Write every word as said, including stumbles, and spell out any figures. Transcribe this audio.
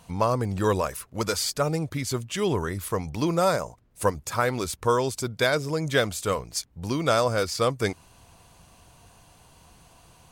Mom in your life with a stunning piece of jewelry from Blue Nile. From timeless pearls to dazzling gemstones, Blue Nile has something.